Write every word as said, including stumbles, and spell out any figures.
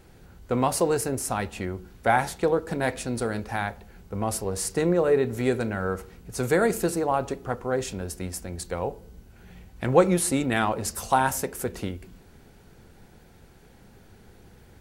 The muscle is in situ, vascular connections are intact, the muscle is stimulated via the nerve. It's a very physiologic preparation as these things go. And what you see now is classic fatigue.